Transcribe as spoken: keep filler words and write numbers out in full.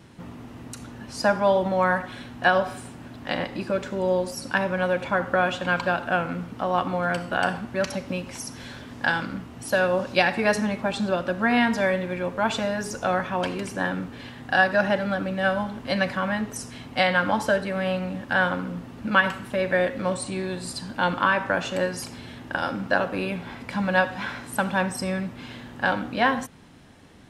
several more E L F uh, Eco Tools. I have another Tarte brush, and I've got um, a lot more of the Real Techniques. Um, so yeah, if you guys have any questions about the brands or individual brushes or how I use them, uh, go ahead and let me know in the comments. And I'm also doing um, my favorite, most used um, eye brushes. Um, that'll be coming up sometime soon. Um, yeah.